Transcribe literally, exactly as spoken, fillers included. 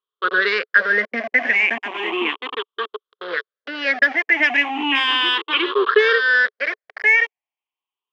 Cuando eres adolescente enfrentas a María. Y entonces empecé a preguntar, ¿eres mujer? ¿Eres mujer?